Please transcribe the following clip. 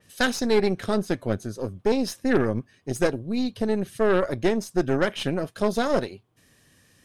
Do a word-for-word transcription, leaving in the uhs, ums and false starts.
fascinating consequences of Bayes' theorem is that we can infer against the direction of causality.